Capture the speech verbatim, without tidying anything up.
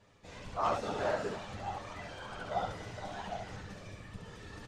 Awesome, man.